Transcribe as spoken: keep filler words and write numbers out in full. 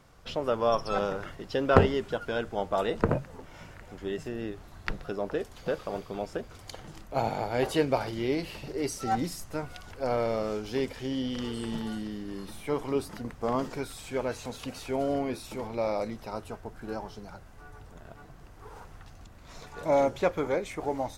Chance d'avoir euh, Étienne Barillet et Pierre Perel pour en parler. Donc, je vais laisser vous présenter peut-être avant de commencer. Euh, Étienne Barillet, essayiste. Euh, j'ai écrit sur le steampunk, sur la science-fiction et sur la littérature populaire en général. Euh, Pierre Perel, je suis romancier